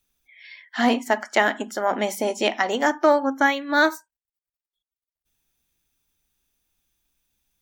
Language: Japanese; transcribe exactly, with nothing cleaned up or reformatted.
はい、さくちゃんいつもメッセージありがとうございます。